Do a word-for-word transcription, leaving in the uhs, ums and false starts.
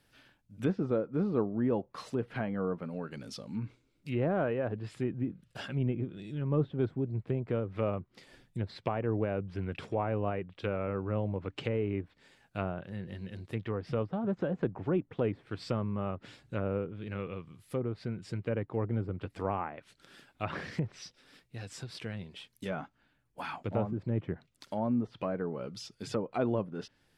This is a this is a real cliffhanger of an organism. Yeah, yeah. Just the, the I mean, it, you know, most of us wouldn't think of uh, you know spider webs in the twilight uh, realm of a cave. Uh, and, and, and think to ourselves, oh, that's a, that's a great place for some, uh, uh, you know, a photosynthetic organism to thrive. Uh, it's yeah, it's so strange. Yeah, wow. But on, that's its nature. On the spider webs. So I love this.